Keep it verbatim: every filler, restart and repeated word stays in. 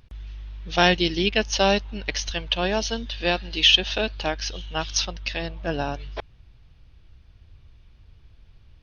Weil die Liegezeiten extrem teuer sind, werden die Schiffe tags und nachts von Krähen beladen.